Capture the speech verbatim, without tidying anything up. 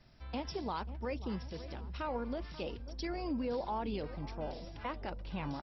anti-lock braking system, power liftgate, steering wheel audio controls, backup camera,